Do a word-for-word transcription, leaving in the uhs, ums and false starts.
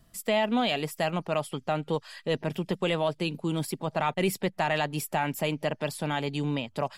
esterno e all'esterno però soltanto eh, per tutte quelle volte in cui non si potrà rispettare la distanza interpersonale di un metro.